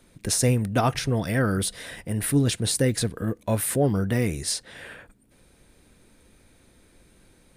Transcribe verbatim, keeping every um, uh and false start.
the same doctrinal errors and foolish mistakes of, of former days.